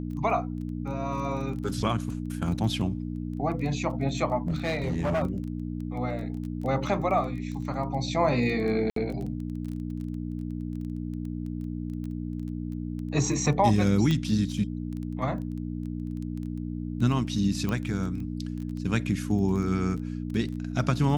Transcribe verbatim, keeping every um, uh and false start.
Voilà. Euh... Peut-être voir, il faut faire attention. Ouais, bien sûr, bien sûr. Après, et voilà. Euh... Ouais. ouais, après, voilà, il faut faire attention et. Euh... Et c'est, c'est pas en et fait. Euh, oui, puis tu. Ouais. Non, non, puis c'est vrai que c'est vrai qu'il faut. Euh... Mais à partir du moment